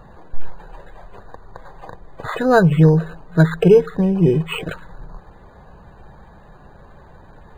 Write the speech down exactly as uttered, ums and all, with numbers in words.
Соловьев. Воскресный вечер.